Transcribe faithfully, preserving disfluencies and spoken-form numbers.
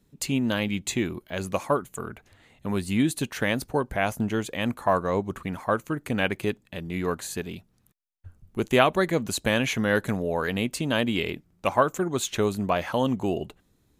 eighteen ninety-two as the Hartford and was used to transport passengers and cargo between Hartford, Connecticut, and New York City. With the outbreak of the Spanish-American War in eighteen ninety-eight, the Hartford was chosen by Helen Gould